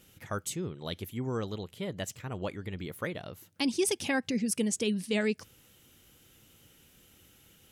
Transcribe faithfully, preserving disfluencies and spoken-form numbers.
cartoon. Like, if you were a little kid, that's kind of what you're going to be afraid of. And he's a character who's going to stay very